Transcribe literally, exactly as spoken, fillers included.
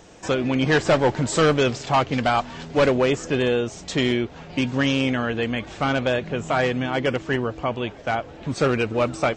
So when you hear several conservatives talking about what a waste it is to be green, or they make fun of it, because I admit I go to Free Republic, that conservative website,